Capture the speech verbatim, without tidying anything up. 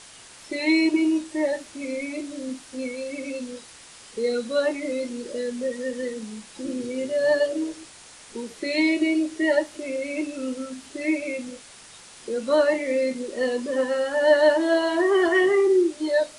فين انت فين فين يا بر الأمان فيناني، وفين انت فين فين يا بر الأمان يا